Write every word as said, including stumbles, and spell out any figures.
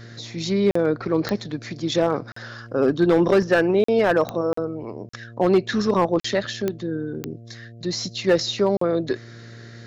sujet euh, que l'on traite depuis déjà euh, de nombreuses années. Alors, euh, on est toujours en recherche de, de situations, euh, de,